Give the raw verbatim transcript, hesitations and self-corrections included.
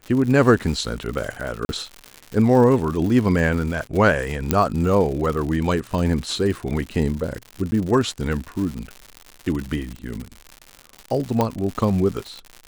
He would never consent to that address, and moreover, to leave a man in that way and not know whether we might find him safe when we came back would be worse than imprudent. It would be inhuman. Altamont will come with us.